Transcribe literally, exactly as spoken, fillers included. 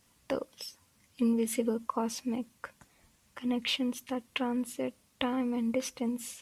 Those invisible cosmic connections that transcend time and distance.